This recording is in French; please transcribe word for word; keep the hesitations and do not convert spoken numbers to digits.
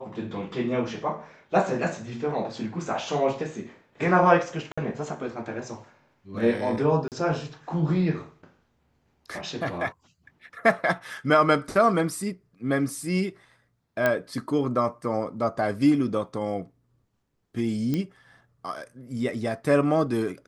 ou peut-être dans le Kenya ou je sais pas. Là, c'est, là, c'est différent parce que du coup, ça change. C'est rien à voir avec ce que je connais. Ça, ça peut être intéressant. Ouais. Mais en dehors de ça, juste courir, ah, je sais pas. Mais en même temps, même si, même si euh, tu cours dans, ton, dans ta ville ou dans ton pays, il y, y a tellement de